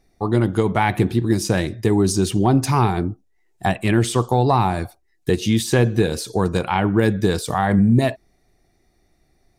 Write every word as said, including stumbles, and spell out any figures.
we're going to go back and people are going to say, there was this one time at Inner Circle Live that you said this, or that I read this, or I met